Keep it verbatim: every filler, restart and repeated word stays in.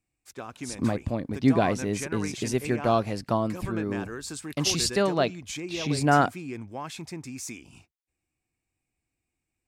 my point with you guys is, is is if your dog has gone through, and she's still like, she's not